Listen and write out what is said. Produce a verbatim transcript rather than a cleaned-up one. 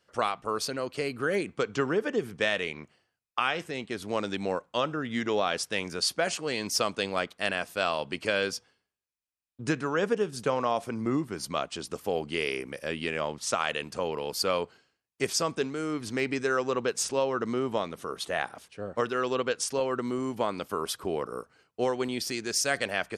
prop person, okay, great. But derivative betting, I think, is one of the more underutilized things, especially in something like N F L, because the derivatives don't often move as much as the full game, uh, you know, side and total. So if something moves, maybe they're a little bit slower to move on the first half. Sure. Or they're a little bit slower to move on the first quarter. Or when you see the second half,